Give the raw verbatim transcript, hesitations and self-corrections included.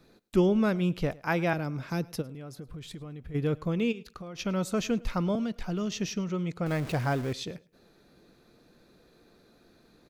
دومم این که اگرم حتی نیاز به پشتیبانی پیدا کنید، کارشناساشون تمام تلاششون رو میکنن که حل بشه.